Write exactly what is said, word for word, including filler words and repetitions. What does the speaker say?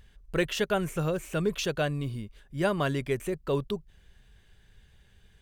प्रेक्षकांसह समीक्षकांनीही या मालिकेचे कौतुक